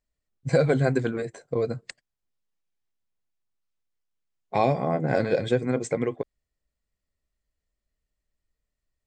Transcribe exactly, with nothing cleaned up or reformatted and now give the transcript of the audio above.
ده هو اللي عندي في البيت، هو ده. اه اه انا انا أنا شايف ان انا بستعمله